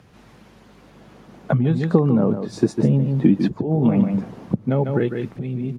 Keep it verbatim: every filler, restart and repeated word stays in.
A musical note sustained to its full length, with no break between each